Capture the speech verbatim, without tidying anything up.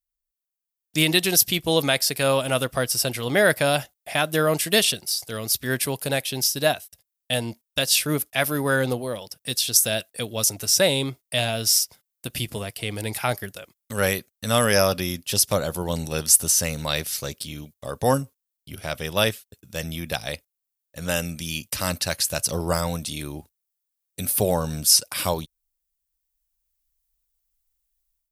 The indigenous people of Mexico and other parts of Central America had their own traditions, their own spiritual connections to death. And that's true of everywhere in the world. It's just that it wasn't the same as the people that came in and conquered them. Right. In all reality, just about everyone lives the same life. Like, you are born, you have a life, then you die. And then the context that's around you informs how